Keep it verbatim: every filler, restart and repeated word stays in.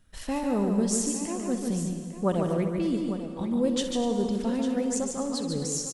Pharaoh must see everything, whatever it be, on which fall the divine rays of Osiris.